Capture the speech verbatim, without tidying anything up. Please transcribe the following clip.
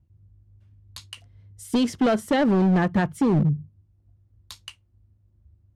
six plus seven na thirteen.